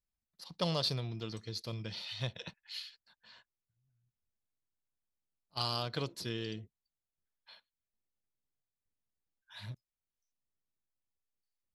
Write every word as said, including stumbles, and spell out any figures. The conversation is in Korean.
화병 나시는 분들도 계시던데. 아, 그렇지.